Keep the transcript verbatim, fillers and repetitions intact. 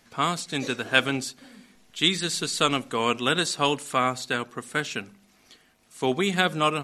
passed into the heavens, Jesus the Son of God, let us hold fast our profession. For we have not